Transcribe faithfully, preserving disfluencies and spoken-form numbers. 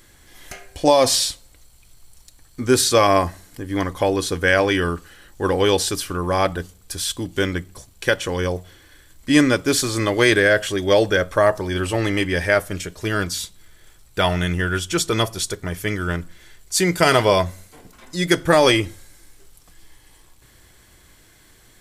plus this, uh, if you want to call this a valley, or where the oil sits for the rod to, to scoop in to catch oil. Being that this isn't a way to actually weld that properly, there's only maybe a half inch of clearance down in here. There's just enough to stick my finger in. It seemed kind of a, you could probably,